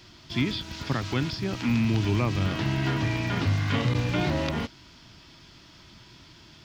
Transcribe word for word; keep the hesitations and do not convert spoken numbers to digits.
sis, freqüència modulada.